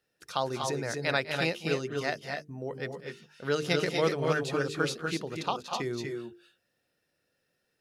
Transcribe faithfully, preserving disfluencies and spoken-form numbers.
colleagues, colleagues in there, in and, I and I can't really get, get more. It, I really can't really get more than one or two other person, people to talk to.